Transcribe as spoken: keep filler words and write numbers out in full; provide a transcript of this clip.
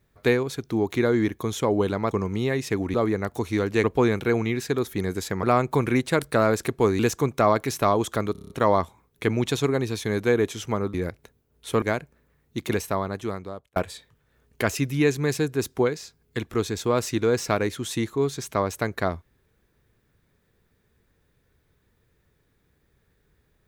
Mateo se tuvo que ir a vivir con su abuela. Economía y seguridad lo habían acogido al llegar. No podían reunirse los fines de semana. Hablaban con Richard cada vez que podía. Les contaba que estaba buscando trabajo, que muchas organizaciones de derechos humanos solgar y que le estaban ayudando a adaptarse. Casi diez meses después, el proceso de asilo de Sara y sus hijos estaba estancado.